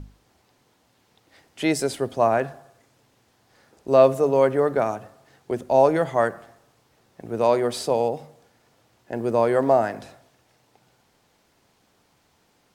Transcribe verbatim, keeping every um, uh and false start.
Jesus replied, "Love the Lord your God with all your heart and with all your soul and with all your mind."